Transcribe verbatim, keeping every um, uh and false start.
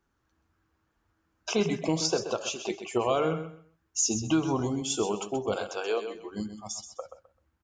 Clé du concept architectural, ces deux volumes se retrouvent à l'intérieur du volume principal.